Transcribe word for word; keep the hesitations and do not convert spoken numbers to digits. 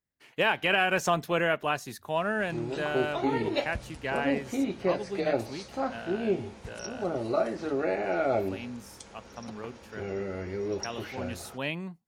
Yeah, get at us on Twitter at Blasty's Corner, and uh, we'll catch you guys probably next week. Fuck uh, me. And, uh, lies around. Lane's upcoming road trip. Uh, California swing.